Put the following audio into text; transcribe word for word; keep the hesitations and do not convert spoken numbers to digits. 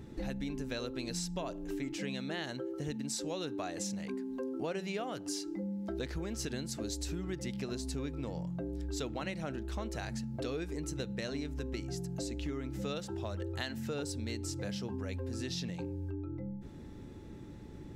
had been developing a spot featuring a man that had been swallowed by a snake. What are the odds? The coincidence was too ridiculous to ignore, so one eight hundred Contacts dove into the belly of the beast, securing first pod and first mid special brake positioning.